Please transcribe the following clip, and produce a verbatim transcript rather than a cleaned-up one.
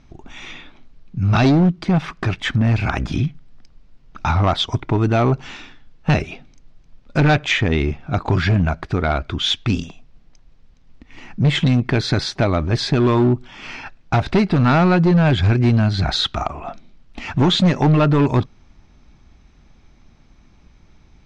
Majú ťa v krčme radi? A hlas odpovedal: hej, radšej ako žena, ktorá tu spí. Myšlienka sa stala veselou a v tejto nálade náš hrdina zaspal. Vo sne omladol od